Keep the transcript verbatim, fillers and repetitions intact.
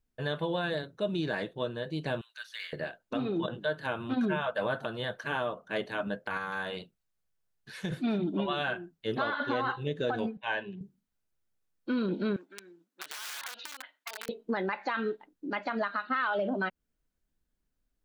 นะเพราะว่าก็มีหลายคนนะที่ทำเกษตรอ่ะบางอืมคนก็อืทำมข้าวแต่ว่าตอนเนี้ยข้าวใครทำมาตาย อืม เพราะว่าอืมอืมเห็นบอกเพราะว่าเกวียนหนึ่งไม่เกินคนหกพันอืมอืมอืมอืมเหมือนว่าเอาที่อะไรเหมือนมัดจำมัดจำราคาข้าวอะไรประมาณ